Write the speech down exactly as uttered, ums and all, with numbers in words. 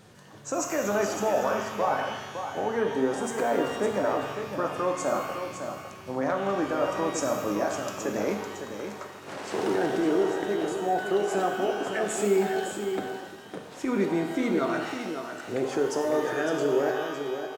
So this guy's a nice small one, but what we're going to do is this guy is big enough for a throat sample. And we haven't really done a throat sample yet today. So what we're going to do is take a small throat sample and see, see what he's been feeding on. Make sure it's all his hands are wet.